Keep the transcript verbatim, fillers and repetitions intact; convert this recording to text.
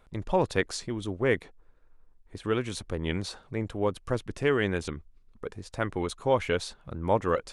In politics, he was a Whig. His religious opinions leaned towards Presbyterianism, but his temper was cautious and moderate.